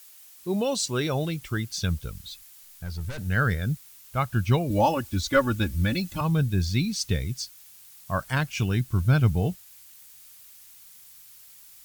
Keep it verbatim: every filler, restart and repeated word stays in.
who mostly only treat symptoms. As a veterinarian, Doctor Joel Wallach discovered that many common disease states are actually preventable